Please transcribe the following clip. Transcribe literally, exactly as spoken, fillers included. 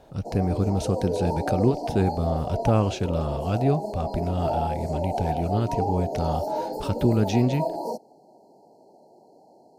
אתם יכולים לעשות את זה בקלות באתר של הרדיו, בפינה הימנית העליונה, תראו את החתול הג'ינג'י.